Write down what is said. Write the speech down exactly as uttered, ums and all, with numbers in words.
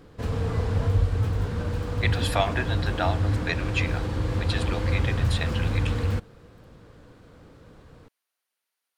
It was founded in the town of Perugia, which is located in central Italy.